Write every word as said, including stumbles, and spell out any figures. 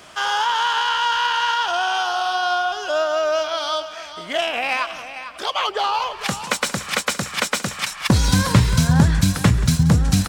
Yeah. Come on, y'all.